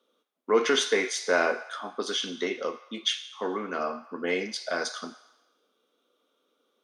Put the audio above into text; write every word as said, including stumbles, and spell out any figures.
Rocher states that composition date of each Haruna remains as con-